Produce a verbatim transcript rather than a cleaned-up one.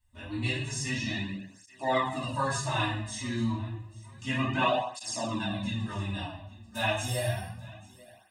But we made a decision for, for the first time to give a belt to someone that we didn't really know. That's yeah.